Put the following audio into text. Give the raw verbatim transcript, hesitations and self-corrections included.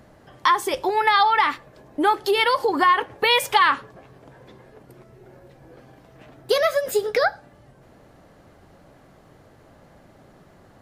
Hace una hora. ¡No quiero jugar pesca! ¿Tienes un cinco?